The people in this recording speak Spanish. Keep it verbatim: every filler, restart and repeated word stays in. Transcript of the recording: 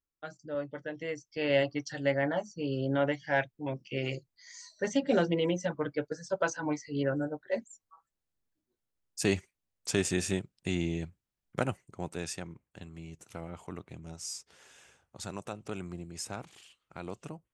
Más lo importante es que hay que echarle ganas y no dejar como que, pues sí, que nos minimicen, porque pues eso pasa muy seguido, ¿no lo crees? Sí, sí, sí, sí. Y bueno, como te decía, en mi trabajo lo que más, o sea, no tanto el minimizar al otro,